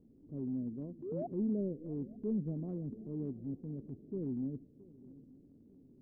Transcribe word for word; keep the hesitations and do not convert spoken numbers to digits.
pełnego, o ile w tym, że mają swoje odznaczenia kościelne,